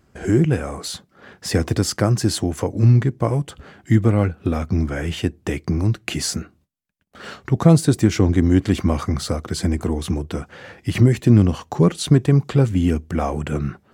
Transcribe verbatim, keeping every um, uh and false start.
Höhle aus. Sie hatte das ganze Sofa umgebaut, überall lagen weiche Decken und Kissen. »Du kannst es dir schon gemütlich machen«, sagte seine Großmutter. »Ich möchte nur noch kurz mit dem Klavier plaudern.